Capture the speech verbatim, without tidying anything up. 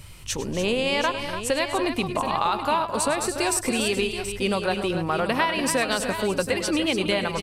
Sen jag kommit tillbaka och så har jag suttit och skrivit i några timmar och det här insåg jag ganska fort att det är liksom ingen idé när man